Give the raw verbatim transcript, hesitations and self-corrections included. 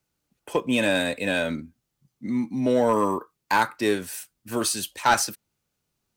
put me in a in a more active versus passive